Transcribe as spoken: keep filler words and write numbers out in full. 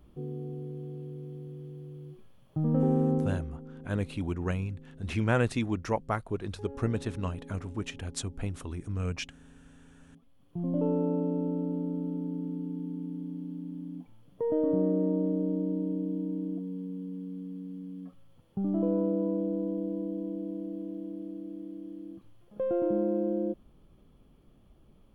Them, anarchy would reign, and humanity would drop backward into the primitive night out of which it had so painfully emerged.